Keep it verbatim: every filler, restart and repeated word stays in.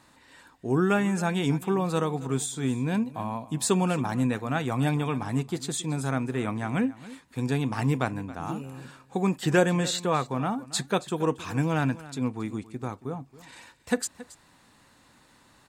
온라인상의 인플루언서라고 부를 수 있는 어, 입소문을 많이 내거나 영향력을 많이 끼칠 수 있는 사람들의 영향을 굉장히 많이 받는다. 예. 혹은 기다림을 싫어하거나 즉각적으로 반응을 하는 특징을 보이고 있기도 하고요. 텍스트